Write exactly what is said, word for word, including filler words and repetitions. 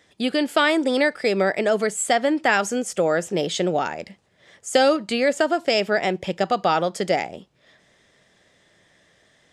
You can find Leaner Creamer in over seven thousand stores nationwide. So do yourself a favor and pick up a bottle today.